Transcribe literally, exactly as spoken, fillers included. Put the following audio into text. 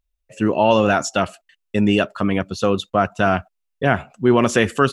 through all of that stuff in the upcoming episodes. But uh, yeah, we want to say first